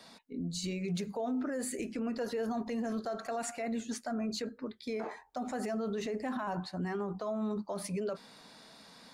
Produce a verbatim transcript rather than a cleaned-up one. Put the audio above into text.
de, de compras e que muitas vezes não tem o resultado que elas querem justamente porque estão fazendo do jeito errado, né? Não estão conseguindo